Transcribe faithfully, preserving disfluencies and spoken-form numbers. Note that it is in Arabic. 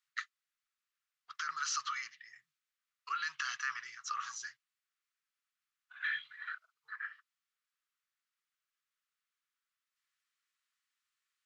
والترم لسه طويل يعني. قول لي انت هتعمل ايه؟ هتصرف ازاي؟